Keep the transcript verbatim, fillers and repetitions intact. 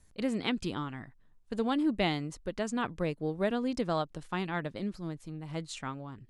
It is an empty honor, for the one who bends but does not break will readily develop the fine art of influencing the headstrong one.